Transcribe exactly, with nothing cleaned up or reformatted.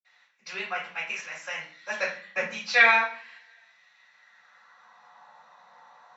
during mathematics lesson because the, the teacher